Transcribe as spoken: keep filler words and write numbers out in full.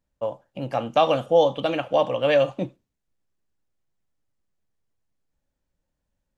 Encantado con el juego. Tú también has jugado, por lo que veo.